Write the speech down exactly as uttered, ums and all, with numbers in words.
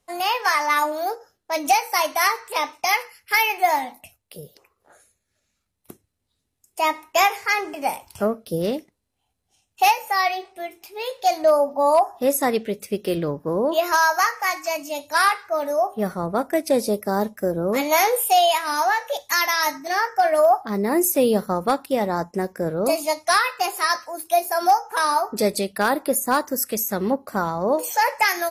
करने वाला हूँ पंजर संहिता चैप्टर हंड्रेड के चैप्टर हंड्रेड ओके। हे सारी पृथ्वी के लोगों हे सारी पृथ्वी के लोगों यहोवा का जय जयकार करो यहोवा का जय जयकार करो आनंद से यहोवा की आराधना करो आनंद से यहोवा की आराधना करो जय जयकार के साथ उसके सम्मुख आओ जय जयकार के साथ उसके सम्मुख आओ।